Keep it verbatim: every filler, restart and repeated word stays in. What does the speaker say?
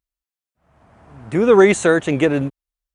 do the research and get a